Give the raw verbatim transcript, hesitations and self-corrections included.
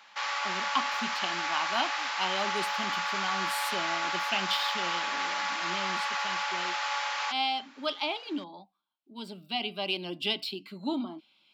or Aquitaine rather. I always tend to pronounce uh, the French uh, names the French way. Uh, well, Eleanor was a very, very energetic woman.